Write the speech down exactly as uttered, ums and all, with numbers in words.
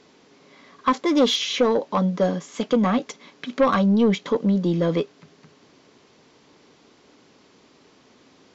After the show on the second night, people I knew told me they love it.